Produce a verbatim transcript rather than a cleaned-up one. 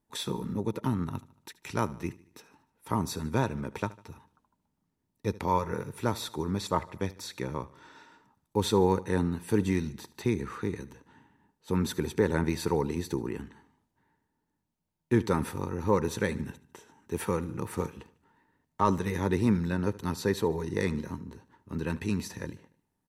Också något annat kladdigt fanns en värmeplatta. Ett par flaskor med svart vätska och så en förgylld tesked som skulle spela en viss roll i historien. Utanför hördes regnet. Det föll och föll. Aldrig hade himlen öppnat sig så i England under en pingsthelg.